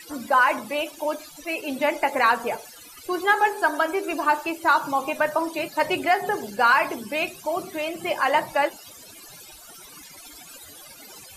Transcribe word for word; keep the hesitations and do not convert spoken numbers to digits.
Guard break coach से engine टकरा गया। सूचना पर संबंधित विभाग के स्टाफ मौके पर पहुंचे। क्षतिग्रस्त गार्ड ब्रेक को ट्रेन से अलग कर